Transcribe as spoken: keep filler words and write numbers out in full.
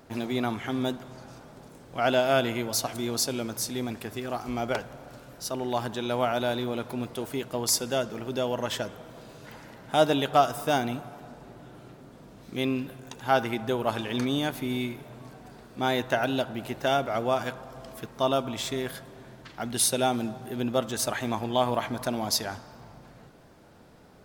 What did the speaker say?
نبينا محمد وعلى آله وصحبه وسلم تسليما كثيرا. أما بعد، أسأل الله جل وعلا لي ولكم التوفيق والسداد والهدى والرشاد. هذا اللقاء الثاني من هذه الدورة العلمية في ما يتعلق بكتاب عوائق في الطلب للشيخ عبد السلام بن برجس رحمه الله رحمة واسعة.